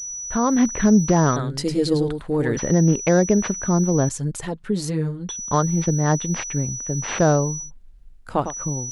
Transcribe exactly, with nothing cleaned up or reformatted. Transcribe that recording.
Tom had come down to his old quarters, and in the arrogance of convalescence had presumed on his imagined strength, and so caught cold.